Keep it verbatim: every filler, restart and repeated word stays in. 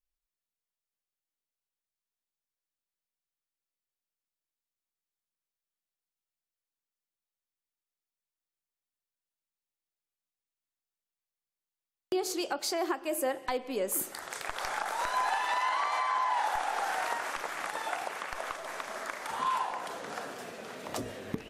Shri Akshay Hake sir, I P S.